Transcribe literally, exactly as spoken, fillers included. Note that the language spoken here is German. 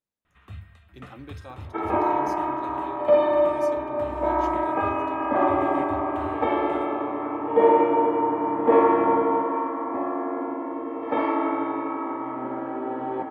In Anbetracht der Vertragsgrundlage war gewisse Autonomie schon